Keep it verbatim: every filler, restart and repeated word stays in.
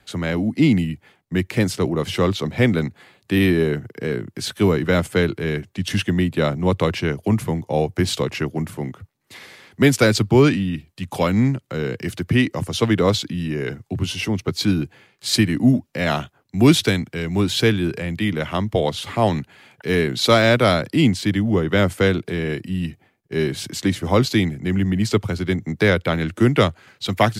som er uenige med kansler Olaf Scholz om handlen. Det øh, skriver i hvert fald øh, de tyske medier Norddeutsche Rundfunk og Westdeutsche Rundfunk. Mens der altså både i de grønne, øh, F D P, og for så vidt også i øh, oppositionspartiet C D U er modstand øh, mod salget af en del af Hamborgs havn, øh, så er der en C D U'er i hvert fald øh, i øh, Slesvig-Holsten, nemlig ministerpræsidenten der, Daniel Günther, som faktisk